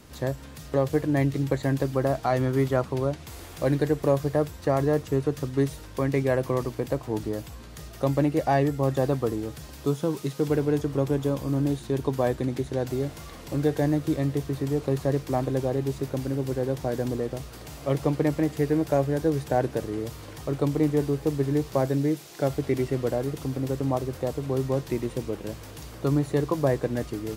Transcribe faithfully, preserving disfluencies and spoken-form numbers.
अच्छा है। Profit nineteen percent तक बढ़ा, आय में भी इजाफा हुआ है और इनका जो प्रॉफिट अब चार हज़ार छः सौ छब्बीस पॉइंट ग्यारह करोड़ रुपए तक हो गया। कंपनी की आय भी बहुत ज़्यादा बढ़ी है। दोस्तों इस पर बड़े बड़े जो ब्रोकरेज हैं उन्होंने इस शेयर को बाय करने की सलाह दी है। उनका कहना है कि एनटीपीसी जो कई सारे प्लांट लगा रहे हैं जिससे कंपनी को बहुत ज़्यादा फायदा मिलेगा और कंपनी अपने क्षेत्र में काफ़ी ज़्यादा विस्तार कर रही है और कंपनी जो है दोस्तों बिजली उत्पादन भी काफ़ी तेज़ी से बढ़ा रही है। तो कंपनी का जो मार्केट कैप है वो भी बहुत तेज़ी से बढ़ रहा है, तो हमें इस शेयर को बाय करना चाहिए।